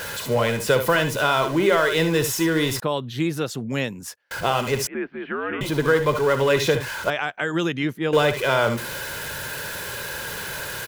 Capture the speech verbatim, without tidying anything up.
Point. And so, friends, uh, we are in this series called Jesus Wins. Um, it's the journey to the great book of Revelation. I, I really do feel like... Um,